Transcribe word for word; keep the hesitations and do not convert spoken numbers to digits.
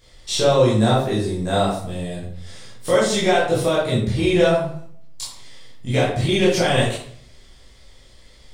So enough is enough, man. First you got the fucking PETA. You got PETA trying to